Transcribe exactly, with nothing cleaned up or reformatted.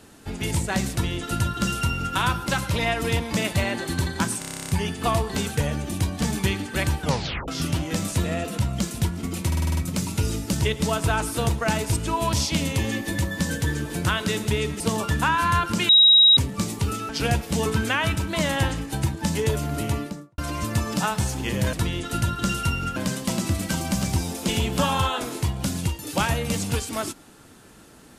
Besides me, after clearing my head, I sneak out the bed to make breakfast. She instead, it was a surprise to she, and it made so happy. Dreadful nightmare gave me, a scared me. Yvonne, why is Christmas